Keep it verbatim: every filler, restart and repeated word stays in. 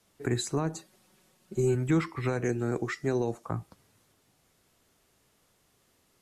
прислать, и индюшку жареную уж неловко.